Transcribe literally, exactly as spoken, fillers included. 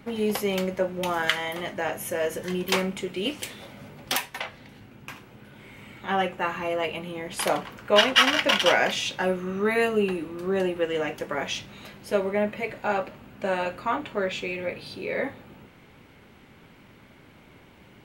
I'm using the one that says medium to deep. I like the highlight in here. So going in with the brush, I really, really, really like the brush. So we're going to pick up the contour shade right here.